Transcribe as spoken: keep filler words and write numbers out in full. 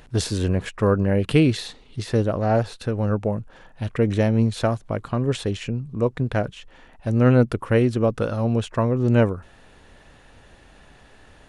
"This is an extraordinary case," he said at last to Winterbourne, after examining South by conversation, look, and touch, and learned that the craze about the elm was stronger than ever.